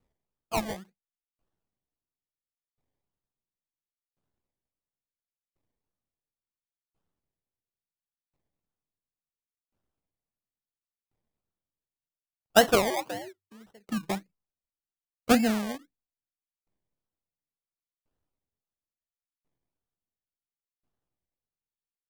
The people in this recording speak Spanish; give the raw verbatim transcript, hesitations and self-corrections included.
Amen. Ok, muy cerquita. Uh-huh.